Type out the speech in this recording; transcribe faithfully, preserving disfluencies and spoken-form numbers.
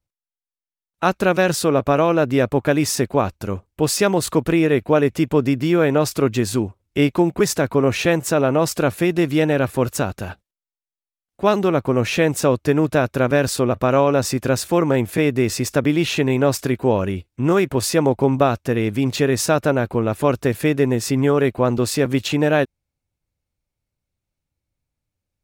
Attraverso la parola di Apocalisse quattro, possiamo scoprire quale tipo di Dio è nostro Gesù, e con questa conoscenza la nostra fede viene rafforzata. Quando la conoscenza ottenuta attraverso la parola si trasforma in fede e si stabilisce nei nostri cuori, noi possiamo combattere e vincere Satana con la forte fede nel Signore quando si avvicinerà